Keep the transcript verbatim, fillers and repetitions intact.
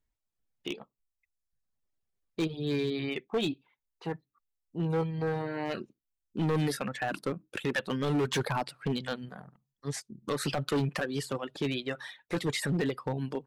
Figo. E poi, cioè, non, non ne sono certo, perché ripeto, non l'ho giocato, quindi non, non s- ho soltanto intravisto qualche video, però tipo ci sono delle combo